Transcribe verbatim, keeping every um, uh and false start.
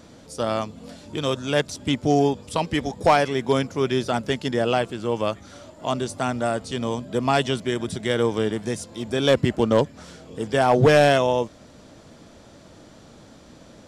Um, you know, let people, some people quietly going through this and thinking their life is over, understand that, you know, they might just be able to get over it if they, if they let people know, if they are aware of